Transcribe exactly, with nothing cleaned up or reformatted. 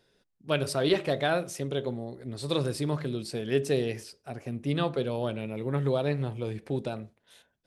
Bueno, ¿sabías que acá siempre como nosotros decimos que el dulce de leche es argentino, pero bueno, en algunos lugares nos lo disputan?